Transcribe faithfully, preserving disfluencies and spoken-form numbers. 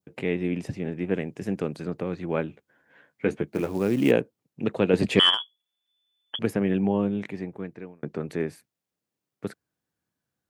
que hay civilizaciones diferentes, entonces no todo es igual respecto a la jugabilidad, lo cual hace chévere, pues también el modo en el que se encuentre uno. Entonces, pues